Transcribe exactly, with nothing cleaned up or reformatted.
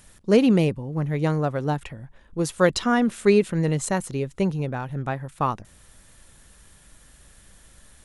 Lady Mabel, when her young lover left her, was for a time freed from the necessity of thinking about him by her father.